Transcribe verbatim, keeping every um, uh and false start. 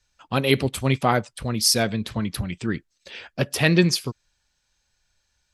on April twenty-fifth, twenty-seventh, twenty twenty-three. Attendance for